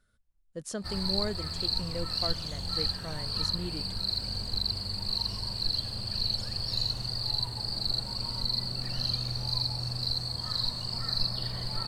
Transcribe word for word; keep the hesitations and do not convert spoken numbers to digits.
that something more than taking no part in that great crime was needed.